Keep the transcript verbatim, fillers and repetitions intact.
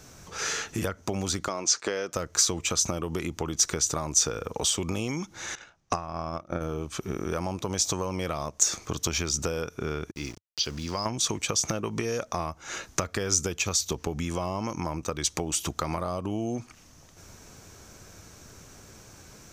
Jak po muzikánské, tak v současné době i po lidské stránce osudným. A já mám to město velmi rád, protože zde i přebývám v současné době a také zde často pobývám. Mám tady spoustu kamarádů.